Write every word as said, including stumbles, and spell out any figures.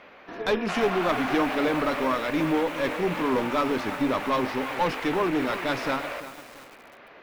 A ilusión dunha afición que lembra co agarimo e cun prolongado e sentido aplauso os que volven a casa